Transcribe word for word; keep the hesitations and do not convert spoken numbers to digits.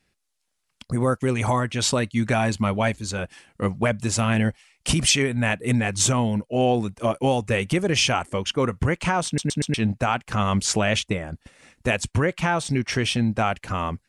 We work really hard, just like you guys. My wife is a, a web designer. Keeps you in that in that zone all uh, all day. Give it a shot, folks. Go to brickhouse nutrition dot com slash Dan. That's brickhouse nutrition dot com